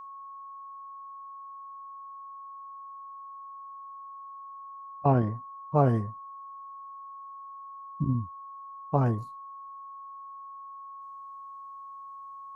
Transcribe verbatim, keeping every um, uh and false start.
はい。はい。うん。はい。